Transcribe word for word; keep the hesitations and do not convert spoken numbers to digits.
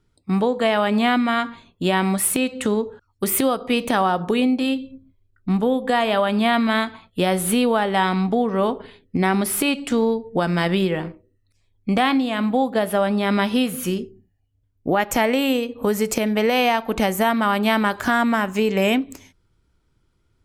mbuga ya wanyama ya msitu usiopita wa Bwindi, mbuga ya wanyama ya ziwa la Mburo na msitu wa Mabira. Ndani ya mbuga za wanyama hizi, watalii huzitembelea kutazama wanyama kama vile